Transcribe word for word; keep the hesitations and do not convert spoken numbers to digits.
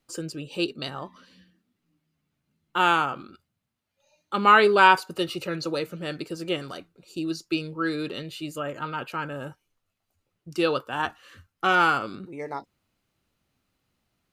sends me hate mail. Um, Amari laughs, but then she turns away from him because, again, like, he was being rude, and she's like, I'm not trying to deal with that. Um, we are not.